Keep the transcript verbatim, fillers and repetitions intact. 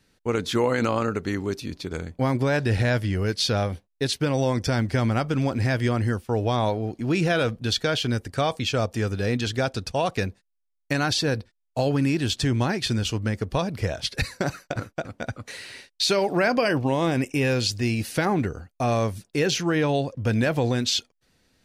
What a joy and honor to be with you today. Well, I'm glad to have you. It's uh, it's been a long time coming. I've been wanting to have you on here for a while. We had a discussion at the coffee shop the other day and just got to talking, and I said, all we need is two mics, and this would make a podcast. So Rabbi Ron is the founder of Israel Benevolence